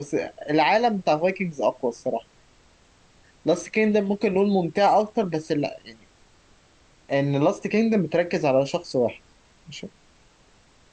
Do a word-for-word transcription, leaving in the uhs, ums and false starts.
بس العالم بتاع فايكنجز اقوى الصراحه. لاست كيندم ممكن نقول ممتع اكتر، بس لا يعني ان لاست كيندم بتركز على شخص واحد. ماشي.